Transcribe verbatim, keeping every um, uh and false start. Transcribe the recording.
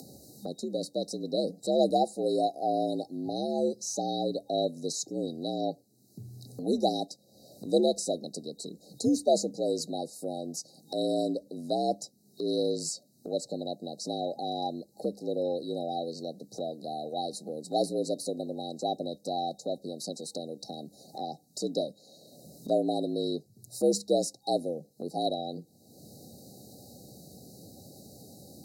my two best bets of the day. That's all I got for you on my side of the screen. Now, we got the next segment to get to. Two special plays, my friends, and that is what's coming up next. Now, um, quick little, you know, I always love to plug uh, Wise Words. Wise Words episode number nine, dropping at uh, twelve p.m. Central Standard Time uh, today. That reminded me, first guest ever we've had on